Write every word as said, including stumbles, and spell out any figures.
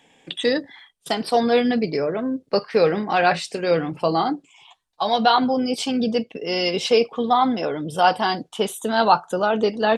Kötü semptomlarını biliyorum, bakıyorum, araştırıyorum falan. Ama ben bunun için gidip e, şey kullanmıyorum. Zaten testime baktılar, dediler